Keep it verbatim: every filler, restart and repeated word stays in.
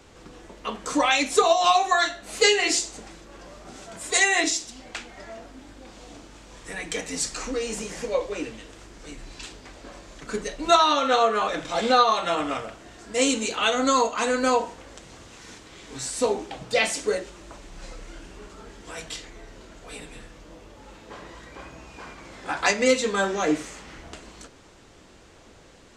I'm crying. It's all over. Finished. Finished. Then I get this crazy thought. Wait a minute. Wait a minute. Could that? No, no, no. No, no, no, no. Maybe. I don't know. I don't know. I was so desperate. Like, wait a minute. I, I imagine my life